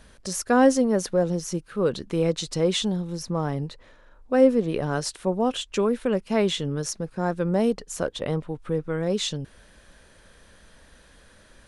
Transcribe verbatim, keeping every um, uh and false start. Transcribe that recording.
Disguising as well as he could the agitation of his mind, Waverley asked for what joyful occasion Miss Mac Ivor made such ample preparation.